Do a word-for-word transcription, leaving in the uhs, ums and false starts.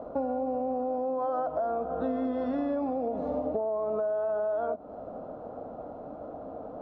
وأقيموا